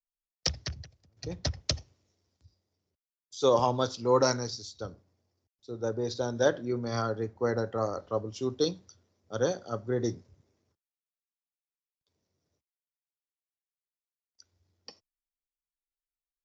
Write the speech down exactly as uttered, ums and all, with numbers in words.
Okay. So how much load on a system? So that based on that you may have required a tr troubleshooting or a upgrading.